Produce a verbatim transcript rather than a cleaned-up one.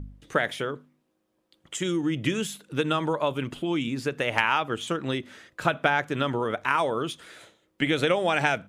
pressure to reduce the number of employees that they have, or certainly cut back the number of hours, because they don't want to have